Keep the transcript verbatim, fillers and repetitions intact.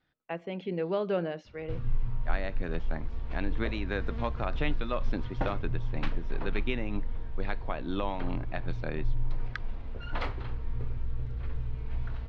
I think, you know, well done us, really. I echo those thanks. And it's really, the, the podcast changed a lot since we started this thing, because at the beginning, we had quite long episodes.